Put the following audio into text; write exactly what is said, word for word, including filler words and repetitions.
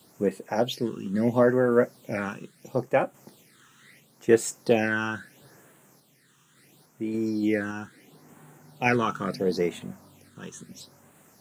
with absolutely no hardware uh, hooked up. Just uh, the uh, iLok authorization license.